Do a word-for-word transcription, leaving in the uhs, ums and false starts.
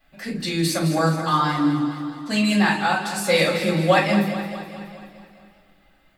Could do some work on cleaning that up to say, okay, what am